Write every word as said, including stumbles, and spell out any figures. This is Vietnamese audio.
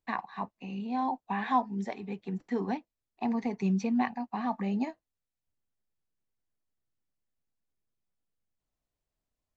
Thảo học cái ờ, khóa học dạy về kiểm thử ấy. Em có thể tìm trên mạng các khóa học đấy nhé.